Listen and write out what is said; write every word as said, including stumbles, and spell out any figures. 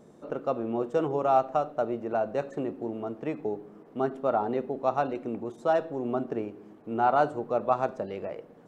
पत्र का विमोचन हो रहा था तभी जिलाध्यक्ष ने पूर्व मंत्री को मंच पर आने को कहा, लेकिन गुस्साए पूर्व मंत्री नाराज होकर बाहर चले गए।